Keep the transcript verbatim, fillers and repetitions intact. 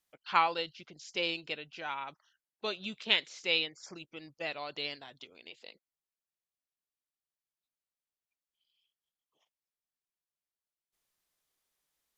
college, you can stay and get a job, but you can't stay and sleep in bed all day and not do anything.